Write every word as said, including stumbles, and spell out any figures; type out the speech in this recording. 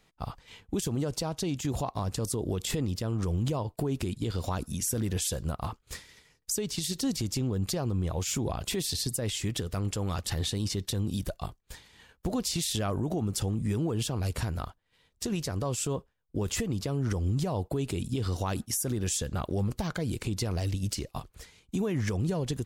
啊，为什么要加这一句话啊？叫做我劝你将荣耀归给耶和华以色列的神呢啊？所以其实这节经文这样的描述啊，确实是在学者当中啊产生一些争议的啊。不过其实啊，如果我们从原文上来看啊，这里讲到说我劝你将荣耀归给耶和华以色列的神啊，我们大概也可以这样来理解啊。因为荣耀这个